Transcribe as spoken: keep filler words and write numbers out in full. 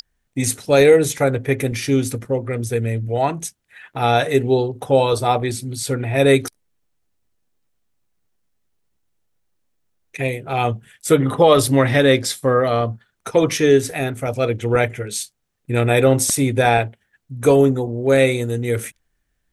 these players trying to pick and choose the programs they may want. Uh, it will cause obviously certain headaches. Okay, um, so it can cause more headaches for uh, coaches and for athletic directors. You know, and I don't see that going away in the near future.